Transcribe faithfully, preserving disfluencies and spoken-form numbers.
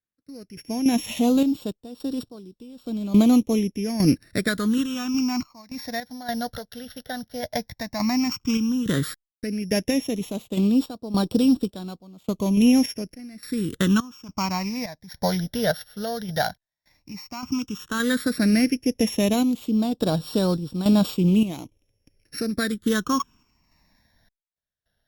του ο τυφώνας Helen σε τέσσερις πολιτείες των Ηνωμένων Πολιτειών. Εκατομμύρια έμειναν χωρίς ρεύμα ενώ προκλήθηκαν και εκτεταμένες πλημμύρες. πενήντα τέσσερις ασθενείς απομακρύνθηκαν από νοσοκομείο στο Τένεσσι, ενώ σε παραλία της πολιτείας Φλόριντα η στάθμη της θάλασσας ανέβηκε τέσσερα κόμμα πέντε μέτρα σε ορισμένα σημεία. Στον παροικιακό